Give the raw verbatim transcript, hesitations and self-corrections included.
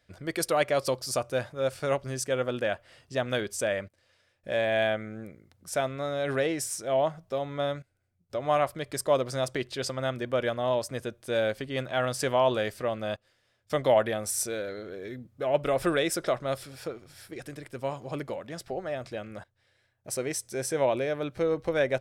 Mycket strikeouts också, så att det, förhoppningsvis ska det väl det jämna ut sig. Eh, sen Rays, ja, de, de har haft mycket skador på sina pitchers som jag nämnde i början av avsnittet. Eh, fick in Aaron Civale från, eh, från Guardians. Eh, ja, bra för Rays såklart, men jag f- f- vet inte riktigt vad, vad håller Guardians på med egentligen. Alltså visst, Civale är väl på, på väg att